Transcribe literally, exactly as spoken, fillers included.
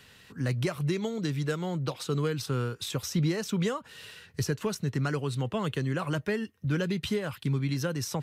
La guerre des mondes, évidemment, d'Orson Welles euh, sur C B S, ou bien, et cette fois ce n'était malheureusement pas un canular, l'appel de l'abbé Pierre qui mobilisa des centaines